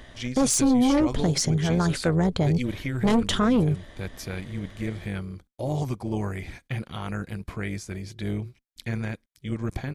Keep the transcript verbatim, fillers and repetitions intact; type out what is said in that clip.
there seemed no place in her life for Reddin, no time. That uh, you would give him all the glory and honor and praise that he's due, and that you would repent